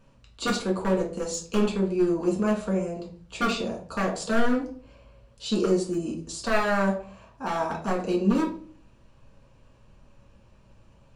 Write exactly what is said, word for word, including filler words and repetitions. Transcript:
just recorded this interview with my friend Trisha Clark Stern. She is the star uh, of a new